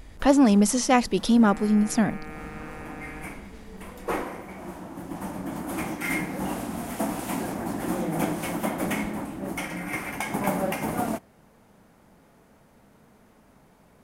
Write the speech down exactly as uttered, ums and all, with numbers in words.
Presently, Missus Saxby came up looking concerned.